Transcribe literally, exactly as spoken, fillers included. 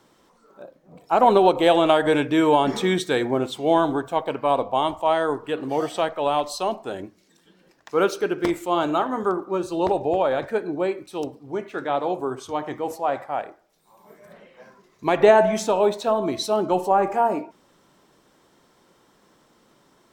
I don't know what Gail and I are going to do on Tuesday when it's warm. We're talking about a bonfire, we're getting the motorcycle out, something. But it's going to be fun. And I remember when I was a little boy, I couldn't wait until winter got over so I could go fly a kite. My dad used to always tell me, son, go fly a kite.